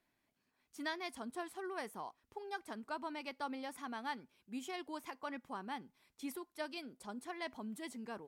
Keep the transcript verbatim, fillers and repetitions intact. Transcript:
지난해 전철 선로에서 폭력 전과범에게 떠밀려 사망한 미셸 고 사건을 포함한 지속적인 전철 내 범죄 증가로